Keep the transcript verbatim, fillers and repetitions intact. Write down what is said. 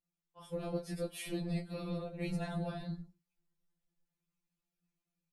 后来我记得去那个云南玩，